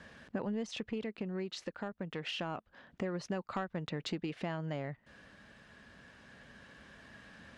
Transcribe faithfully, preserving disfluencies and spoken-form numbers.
But when Mister Peterkin reached the carpenter's shop, there was no carpenter to be found there.